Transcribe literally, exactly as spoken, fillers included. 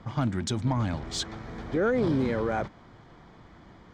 hundreds of miles. During the eruption,